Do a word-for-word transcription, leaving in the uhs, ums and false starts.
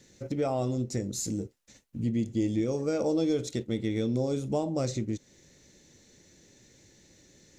bir anın temsili gibi geliyor ve ona göre tüketmek gerekiyor. Noise bambaşka bir